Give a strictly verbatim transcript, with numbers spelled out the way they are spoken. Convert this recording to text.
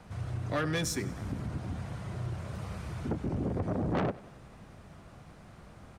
are missing.